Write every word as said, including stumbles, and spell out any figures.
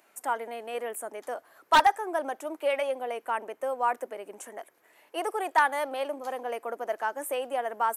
ஸ்டாலினை நேரில் சந்தித்து பதக்கங்கள் மற்றும் கேடயங்களை காண்பித்து வாழ்த்து பெறுகின்றனர். இது குறித்தான மேலும் விவரங்களை கொடுப்பதற்காக செய்தியாளர் பாஸ்